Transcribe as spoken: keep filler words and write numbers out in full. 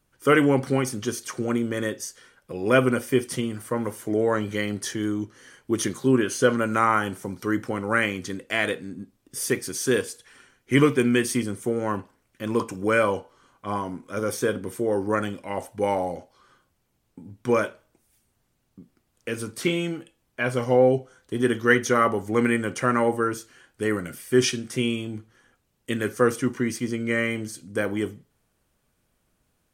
thirty-one points in just twenty minutes, eleven of fifteen from the floor in game two, which included seven of nine from three-point range and added six assists. He looked in midseason form and looked well, um, as I said before, running off ball. But as a team as a whole, they did a great job of limiting the turnovers. They were an efficient team in the first two preseason games that we have